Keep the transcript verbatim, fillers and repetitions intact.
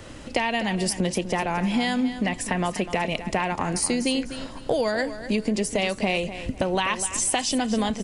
data and I'm just going to take data on him. Next time I'll take data, data on Susie. Or you can just say, okay, the last session of the month